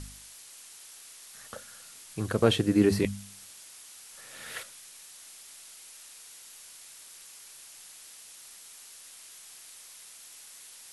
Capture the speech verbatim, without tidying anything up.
Incapace di dire sì.